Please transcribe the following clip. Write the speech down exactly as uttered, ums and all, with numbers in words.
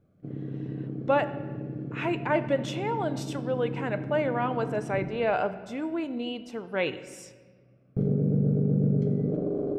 But I, I've been challenged to really kind of play around with this idea of, do we need to race?